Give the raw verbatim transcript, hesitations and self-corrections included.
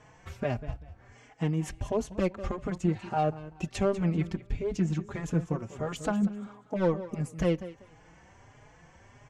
F A P, and its postback property helps determine if the page is requested for the first time or instead